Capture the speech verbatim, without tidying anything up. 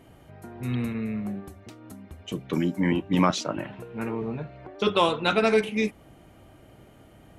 うん。ちょっと 見, 見, 見ましたね。なるほどね。ちょっとなかなか聞き